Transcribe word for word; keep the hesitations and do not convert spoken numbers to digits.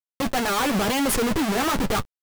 இப்ப நாள் வரேன்னு சொல்லிட்டு ஏமாத்திட்டான்.